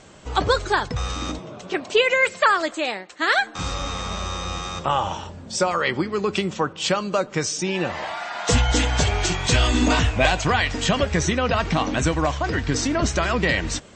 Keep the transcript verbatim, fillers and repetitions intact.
A book club. Computer solitaire, huh? Ah, oh, sorry. We were looking for Chumba Casino. That's right. Chumba Casino dot com has over one hundred casino-style games.